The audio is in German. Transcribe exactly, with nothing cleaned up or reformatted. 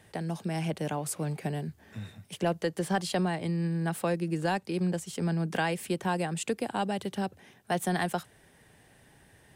dann noch mehr hätte rausholen können. Mhm. Ich glaube, das, das hatte ich ja mal in einer Folge gesagt, eben, dass ich immer nur drei, vier Tage am Stück gearbeitet habe, weil es dann einfach